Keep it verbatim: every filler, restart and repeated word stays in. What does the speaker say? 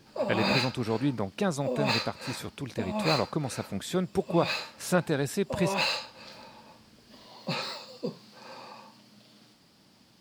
Elle est présente aujourd'hui dans quinze antennes réparties sur tout le territoire. Alors comment ça fonctionne? Pourquoi s'intéresser précisément